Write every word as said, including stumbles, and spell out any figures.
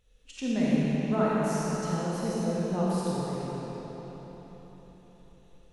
Tremaine writes and tells his own love story.